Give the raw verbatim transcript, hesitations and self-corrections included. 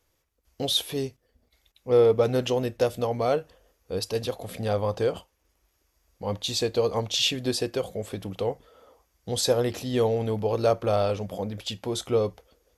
On se fait euh, bah, notre journée de taf normale, euh, c'est-à-dire qu'on finit à vingt heures. Bon, un petit sept heures, un petit chiffre de sept heures qu'on fait tout le temps. On sert les clients, on est au bord de la plage, on prend des petites pauses clopes.